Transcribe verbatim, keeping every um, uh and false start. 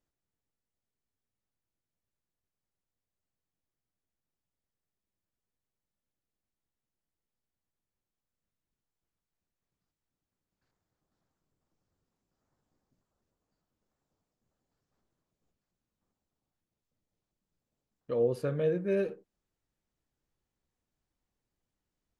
Ya O S M'de de